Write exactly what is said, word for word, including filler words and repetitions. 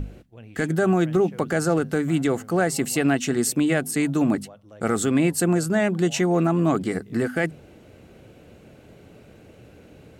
Когда мой друг показал это видео в классе, все начали смеяться и думать: разумеется, мы знаем, для чего нам ноги. Для ходьбы.